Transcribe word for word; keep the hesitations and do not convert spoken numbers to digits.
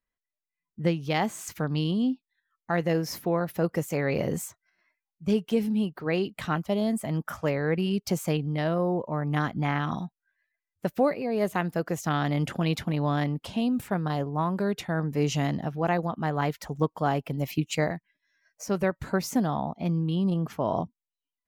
The yes for me are those four focus areas. They give me great confidence and clarity to say no or not now. The four areas I'm focused on in twenty twenty-one came from my longer term vision of what I want my life to look like in the future. So they're personal and meaningful.